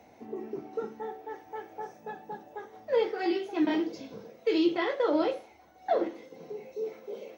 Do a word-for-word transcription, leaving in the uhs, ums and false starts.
Не хвилюйся, Марче. Твій тато ось тут.